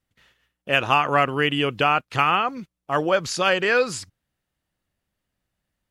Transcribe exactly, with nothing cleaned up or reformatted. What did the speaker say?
at hot rod radio dot com. Our website is